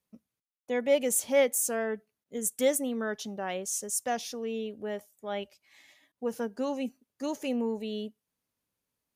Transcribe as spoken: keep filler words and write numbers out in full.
their biggest hits are is Disney merchandise, especially with like with a Goofy Goofy movie